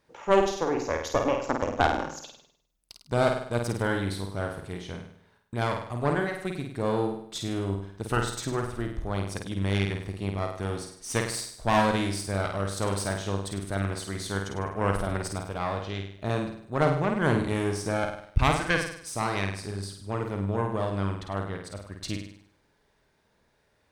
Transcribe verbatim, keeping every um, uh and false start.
approach to research that makes something feminist. That that's a very useful clarification. Now, I'm wondering if we could go to the first two or three points that you made in thinking about those six qualities that are so essential to feminist research or, or a feminist methodology. And what I'm wondering is that positivist science is one of the more well-known targets of critique.